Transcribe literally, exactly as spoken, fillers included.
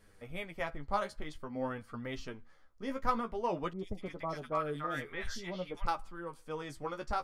The handicapping products page for more information. Leave a comment below. What do you think about Adari Noni? Is she one of the top three-year-old fillies? One of the top